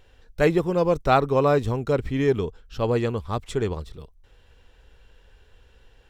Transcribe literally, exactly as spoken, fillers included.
তাই যখন আবার তার গলায় ঝঙ্কার ফিরে এলো, সবাই যেন হাঁফ ছেড়ে বাঁচল।